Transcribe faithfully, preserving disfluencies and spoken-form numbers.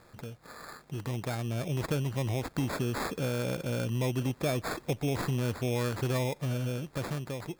Dus denk aan uh, ondersteuning van hospices, uh, uh, mobiliteitsoplossingen voor zowel uh, patiënten als